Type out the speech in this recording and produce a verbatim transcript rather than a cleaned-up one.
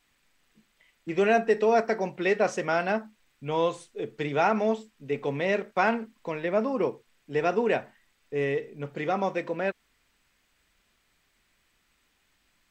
Y durante toda esta completa semana nos eh, privamos de comer pan con levaduro, levadura. Eh, nos privamos de comer